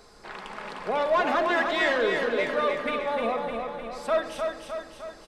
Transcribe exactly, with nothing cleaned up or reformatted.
For one hundred years, the Negro people have searched